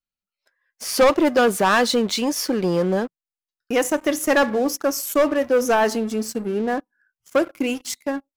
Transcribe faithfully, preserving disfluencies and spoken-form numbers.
Sobredosagem de insulina. E essa terceira busca, sobredosagem de insulina, foi crítica